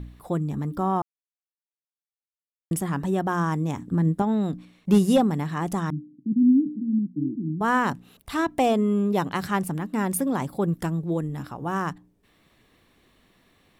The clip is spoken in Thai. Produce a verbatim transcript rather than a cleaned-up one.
คนเนี่ยมันก็สถานพยาบาลเนี่ยมันต้องดีเยี่ยมอะนะคะอาจารย์ว่าถ้าเป็นอย่างอาคารสำนักงานซึ่งหลายคนกังวลนะคะว่า